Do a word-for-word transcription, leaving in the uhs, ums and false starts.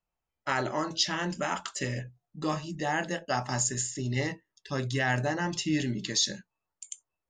الان چند وقته گاهی درد قفس سینه تا گردنم تیر میکشه